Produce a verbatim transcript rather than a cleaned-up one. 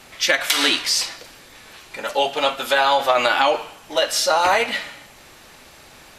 check for leaks. Gonna open up the valve on the outlet side.